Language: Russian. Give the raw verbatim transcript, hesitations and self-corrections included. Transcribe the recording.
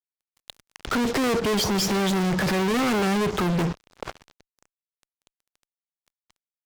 Крутые песни Снежная королева на ютубе.